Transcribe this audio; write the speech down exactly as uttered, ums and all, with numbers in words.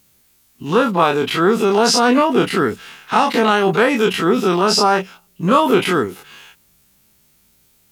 live by the truth unless I know the truth? How can I obey the truth unless I know the truth?